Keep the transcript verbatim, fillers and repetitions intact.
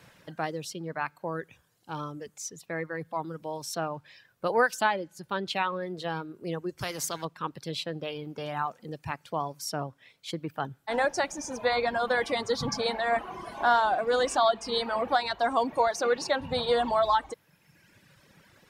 by their senior backcourt. Um, it's, it's very, very formidable. So, but we're excited. It's a fun challenge. Um, you know, we play this level of competition day in, day out in the Pac twelve, so it should be fun. I know Texas is big. I know they're a transition team. They're uh, a really solid team, and we're playing at their home court, so we're just going to be even more locked in.